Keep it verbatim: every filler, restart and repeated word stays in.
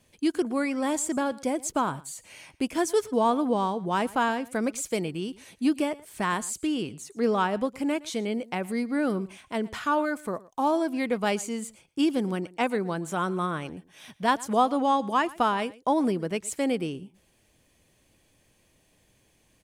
You could worry less about dead spots. Because with wall-to-wall Wi-Fi from Xfinity, you get fast speeds, reliable connection in every room, and power for all of your devices, even when everyone's online. That's wall-to-wall Wi-Fi only with Xfinity.